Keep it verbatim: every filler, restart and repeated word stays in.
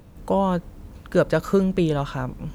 ก็เกือบจะครึ่งปีแล้วครับ